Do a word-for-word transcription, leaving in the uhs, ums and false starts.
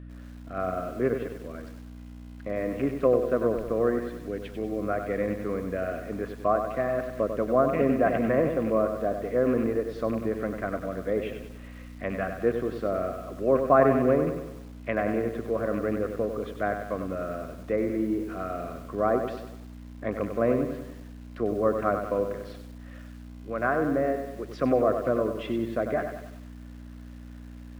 uh, leadership-wise. And he's told several stories, which we will not get into in the in this podcast, but the one thing that he mentioned was that the airmen needed some different kind of motivation, and that this was a, a war-fighting wing, and I needed to go ahead and bring their focus back from the daily uh, gripes and complaints to a wartime focus. When I met with some of our fellow chiefs, I got